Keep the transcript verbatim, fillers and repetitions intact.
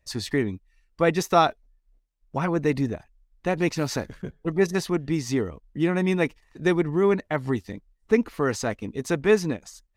So screaming. But I just thought, why would they do that? That makes no sense. Their business would be zero. You know what I mean? Like, they would ruin everything. Think for a second. It's a business.